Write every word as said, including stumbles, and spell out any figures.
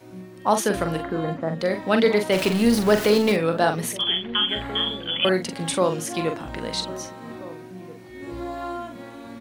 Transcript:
also from the Coolant Center, wondered if they could use what they knew about mosquitoes in order to control mosquito populations.